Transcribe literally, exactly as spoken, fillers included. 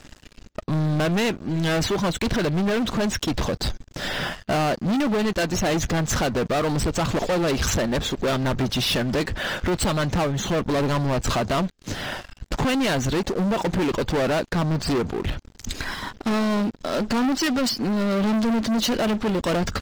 მე სულხანს ვკითხე და მინდა რომ თქვენს კითხოთ. ნინო გვენეტაძის აი ეს განცხადება, რომელსაც ახლა ყველა იხსენებს უკვე ამ ნაბიჯის შემდეგ, როცა მან თავი მსხვერპლად გამოაცხადა, თქვენი აზრით უნდა ყოფილიყო თუ არა გამოძიებული? გამოძიებას რამდენადმე ჩატარებულიყო, რა თქმა